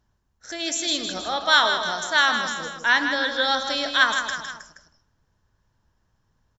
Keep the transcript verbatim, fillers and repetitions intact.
He think about some and he asked.